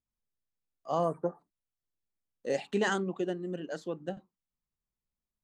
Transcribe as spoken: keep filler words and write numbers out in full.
اه صح. احكي لي عنه كده النمر الاسود ده.